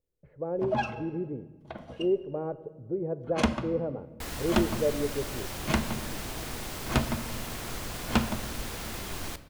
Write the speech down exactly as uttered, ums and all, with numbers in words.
Akashvani DVD एक March दुई हजार तेह्रमा रिलिज गरिएको थियो।